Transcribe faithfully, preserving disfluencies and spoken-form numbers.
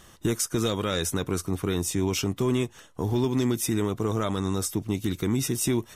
Як сказав Райс на прес-конференції у Вашингтоні, головними цілями програми на наступні кілька місяців